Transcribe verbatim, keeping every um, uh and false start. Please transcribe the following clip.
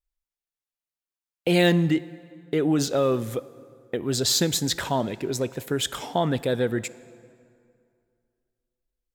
And it was of, it was a Simpsons comic. It was like the first comic I've ever